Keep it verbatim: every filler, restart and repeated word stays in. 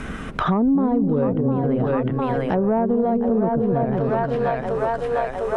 Upon my word, Amelia, I rather like the look of her.